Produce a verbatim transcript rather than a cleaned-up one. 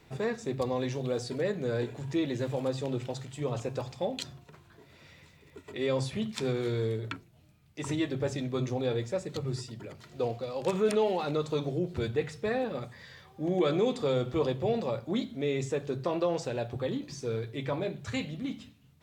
Faire, c'est pendant les jours de la semaine, euh, écouter les informations de France Culture à sept heures trente. Et ensuite, euh, essayer de passer une bonne journée avec ça, c'est pas possible. Donc, euh, revenons à notre groupe d'experts, où un autre peut répondre « Oui, mais cette tendance à l'apocalypse est quand même très biblique. »